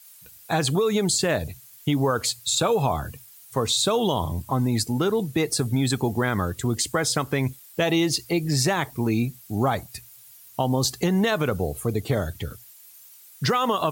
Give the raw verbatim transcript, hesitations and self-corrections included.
As William said, he works so hard for so long on these little bits of musical grammar to express something that is exactly right, almost inevitable for the character. Drama, of